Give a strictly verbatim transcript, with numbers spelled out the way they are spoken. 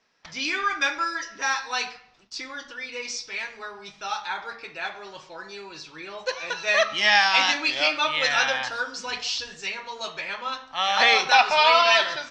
Do you remember that, like, two or three day span where we thought Abracadabra LaFornia was real, and then yeah, and then we yep, came up yeah. with other terms like Shazam Alabama. Uh, hey, that was way better.